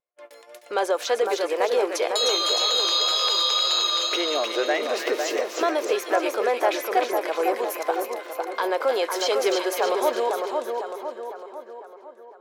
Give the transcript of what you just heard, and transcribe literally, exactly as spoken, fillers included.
Mazowsze debiutuje na giełdzie. Pieniądze na inwestycje. Mamy w tej sprawie komentarz skarbnika województwa. A na koniec wsiądziemy do samochodu